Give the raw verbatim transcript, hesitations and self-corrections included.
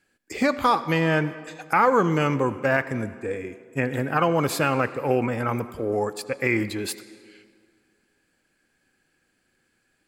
Hip hop, man, I remember back in the day, and, and I don't want to sound like the old man on the porch, the ageist.